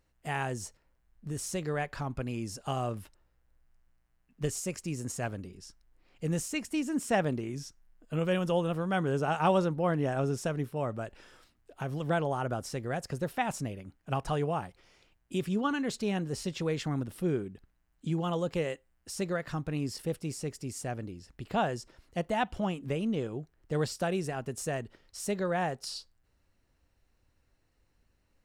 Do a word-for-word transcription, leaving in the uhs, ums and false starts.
as the cigarette companies of the sixties and seventies. In the sixties and seventies, I don't know if anyone's old enough to remember this. I, I wasn't born yet. I was in seventy-four, but I've read a lot about cigarettes because they're fascinating, and I'll tell you why. If you want to understand the situation we're in with the food, you want to look at cigarette companies fifties, sixties, seventies, because at that point they knew there were studies out that said cigarettes